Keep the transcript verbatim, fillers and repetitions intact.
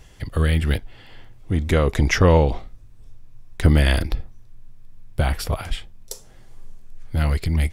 arrangement, we'd go Control, Command, backslash. Now we can make